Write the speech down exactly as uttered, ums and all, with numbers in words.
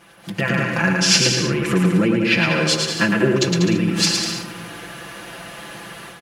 damp and slippery from rain showers and autumn leaves.